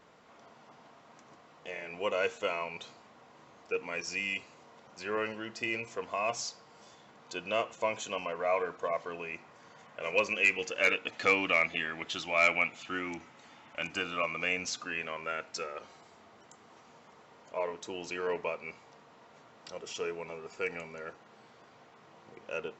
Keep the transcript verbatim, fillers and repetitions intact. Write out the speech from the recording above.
And what I found, that my Z zeroing routine from Haas did not function on my router properly, and I wasn't able to edit the code on here, which is why I went through and did it on the main screen on that uh, Auto Tool Zero button. I'll just show you one other thing on there. We edit